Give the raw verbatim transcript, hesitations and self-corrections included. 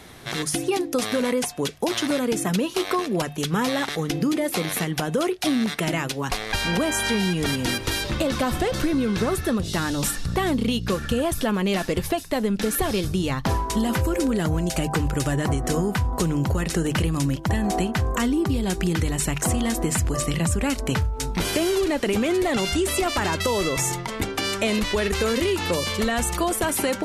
doscientos dólares por ocho dólares a México, Guatemala, Honduras, El Salvador y Nicaragua. Western Union. El café Premium Roast de McDonald's. Tan rico que es la manera perfecta de empezar el día. La fórmula única y comprobada de Dove, con un cuarto de crema humectante, alivia la piel de las axilas después de rasurarte. Tengo una tremenda noticia para todos. En Puerto Rico, las cosas se